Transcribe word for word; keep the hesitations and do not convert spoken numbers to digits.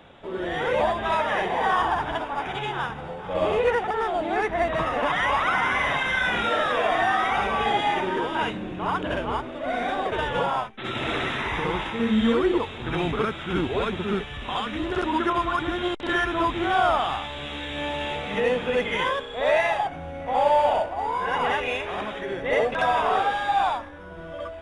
いよいよポケモンブラックス、ホワイトス、初めてポケモンを手に入れる時だ。記念すべきえーおーなになにレッツゴー。